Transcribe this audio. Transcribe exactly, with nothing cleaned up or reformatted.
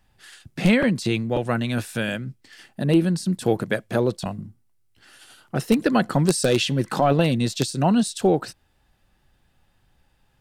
parenting while running a firm, and even some talk about Peloton. I think that my conversation with Kylene is just an honest talk